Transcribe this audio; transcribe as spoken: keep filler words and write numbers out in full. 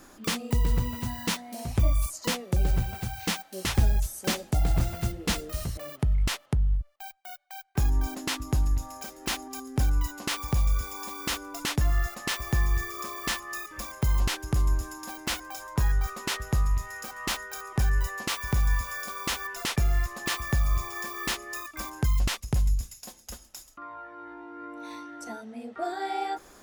Tell me why